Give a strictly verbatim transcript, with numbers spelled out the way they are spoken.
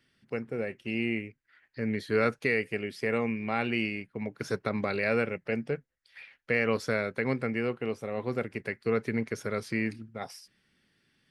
puente de aquí en mi ciudad que, que lo hicieron mal y como que se tambalea de repente. Pero, o sea, tengo entendido que los trabajos de arquitectura tienen que ser así, las